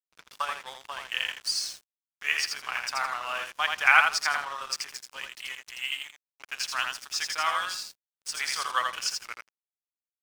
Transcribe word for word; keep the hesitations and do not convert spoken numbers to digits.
been playing role-playing games basically my entire life. My dad was kind of one of those kids who played D and D with his friends for six hours, so he sort of rubbed this into it.